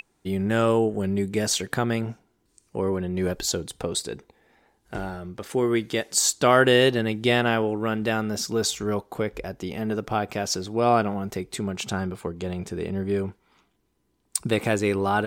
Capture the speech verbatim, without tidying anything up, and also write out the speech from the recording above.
you know when new guests are coming or when a new episode's posted. Um, before we get started, and again, I will run down this list real quick at the end of the podcast as well. I don't want to take too much time before getting to the interview. Vic has a lot